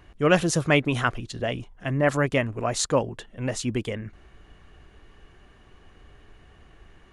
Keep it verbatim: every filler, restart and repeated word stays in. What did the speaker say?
Your letters have made me happy today, and never again will I scold unless you begin.